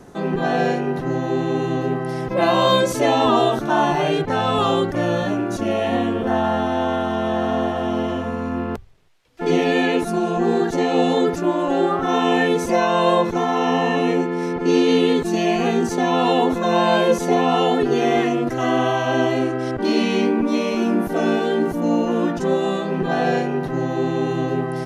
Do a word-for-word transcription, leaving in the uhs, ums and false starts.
门徒，让小孩到跟前来。耶稣救主爱小孩，一见小孩笑颜开，殷殷吩咐众门徒，